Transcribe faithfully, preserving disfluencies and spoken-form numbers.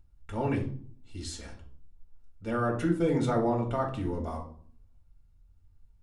"Tony," he said, "there are two things I want to talk to you about."